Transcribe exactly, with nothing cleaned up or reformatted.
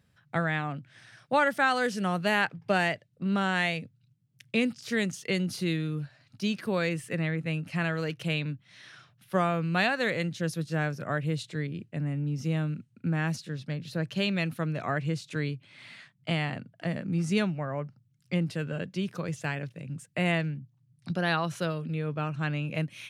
around waterfowlers and all that, but my entrance into decoys and everything kind of really came from my other interest, which I was art history and then museum master's major. So I came in from the art history and uh, museum world into the decoy side of things. And but I also knew about hunting. And